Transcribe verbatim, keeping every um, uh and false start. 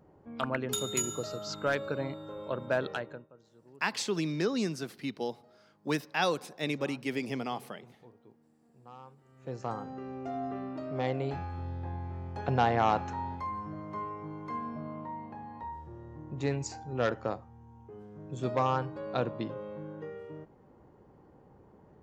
अमल info TV को subscribe करें और बेल आइकन पर जरूर. Actually, millions of people without anybody giving him an offering. नाम फिजान, मैंने अनायात, जिन्स लड़का, जुबान अरबी.